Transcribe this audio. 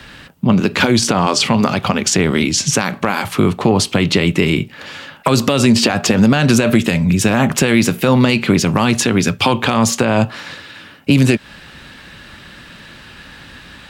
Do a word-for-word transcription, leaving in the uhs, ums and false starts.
one of the co-stars from the iconic series, Zach Braff, who of course played J D. I was buzzing to chat to him. The man does everything. He's an actor, he's a filmmaker, he's a writer, he's a podcaster, even to